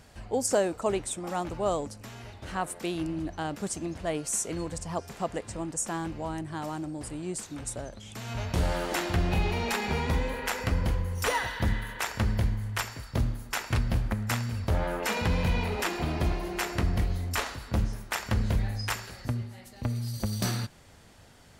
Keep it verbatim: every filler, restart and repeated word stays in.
Also, colleagues from around the world have been uh, putting in place in order to help the public to understand why and how animals are used in research.